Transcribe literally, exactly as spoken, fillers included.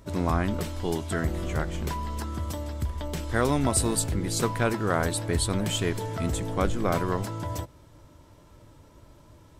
with a line of pull during contraction. Parallel muscles can be subcategorized based on their shape into quadrilateral,